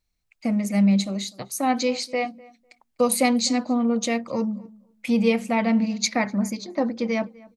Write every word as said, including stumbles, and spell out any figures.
temizlemeye çalıştım. Sadece işte dosyanın içine konulacak o P D F'lerden bilgi çıkartması için tabii ki de yap-